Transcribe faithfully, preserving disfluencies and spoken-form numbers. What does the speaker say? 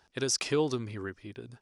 "It has killed him," he repeated.